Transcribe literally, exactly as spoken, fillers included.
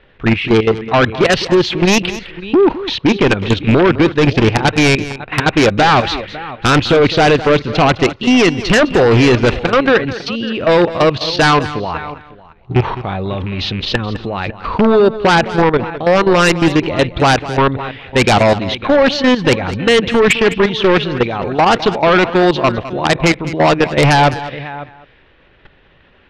Appreciate it. Our guest this week, whew, speaking of just more good things to be happy happy about, I'm so excited for us to talk to Ian Temple. He is the founder and C E O of Soundfly. Ooh, I love me some Soundfly. Cool platform, an online music ed platform. They got all these courses, they got mentorship resources, they got lots of articles on the Flypaper blog that they have.